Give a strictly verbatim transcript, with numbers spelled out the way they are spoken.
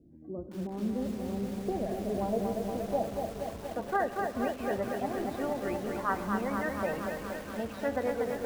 look longer and thinner than what it is today. So first, make sure that any jewelry you have near your face, make sure that it is